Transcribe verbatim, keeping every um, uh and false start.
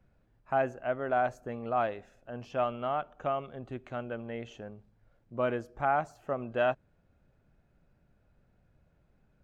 has everlasting life, and shall not come into condemnation, but is passed from death